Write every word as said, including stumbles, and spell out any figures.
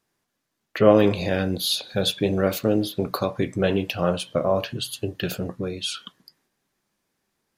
Drawing hands has been referenced and copied many times by artists in different ways.